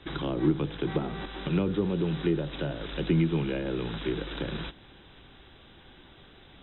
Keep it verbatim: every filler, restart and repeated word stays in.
called River to the Bank. And no drummer don't play that style. I think it's only I alone play that kind.